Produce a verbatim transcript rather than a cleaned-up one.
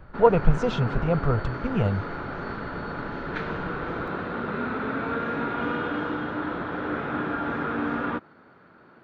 What a position for the Emperor to be in.